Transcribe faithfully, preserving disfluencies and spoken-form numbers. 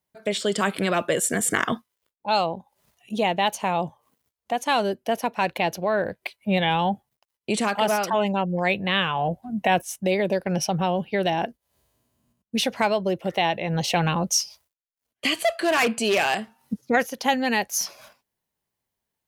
officially talking about business now. Oh, yeah, that's how that's how the, that's how podcasts work, you know. You talk Us about telling them right now, that's there they're going to somehow hear that. We should probably put that in the show notes. That's a good idea. It starts at ten minutes.